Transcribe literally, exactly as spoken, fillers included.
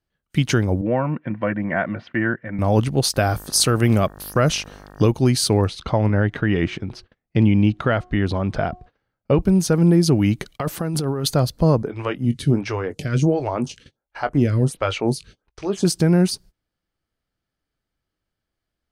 featuring a warm, inviting atmosphere and knowledgeable staff serving up fresh, locally sourced culinary creations and unique craft beers on tap. Open seven days a week, our friends at Roast House Pub invite you to enjoy a casual lunch, happy hour specials, delicious dinners,